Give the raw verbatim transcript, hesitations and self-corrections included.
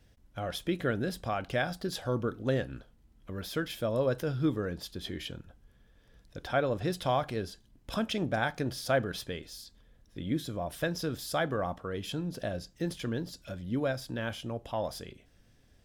Our speaker in this podcast is Herbert Lin, a research fellow at the Hoover Institution. The title of his talk is Punching Back in Cyberspace, the Use of Offensive Cyber Operations as Instruments of U S National Policy.